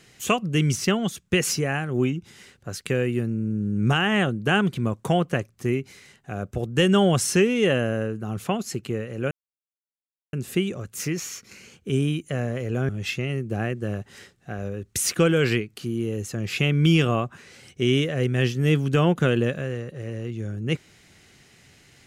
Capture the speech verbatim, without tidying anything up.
sorte d'émission spéciale, oui, parce qu'il y a une mère, une dame qui m'a contacté euh, pour dénoncer, euh, dans le fond, c'est qu'elle a une fille autiste et euh, elle a un chien d'aide euh, euh, psychologique. Qui, c'est un chien Mira. Et euh, imaginez-vous donc, il euh, euh, y a un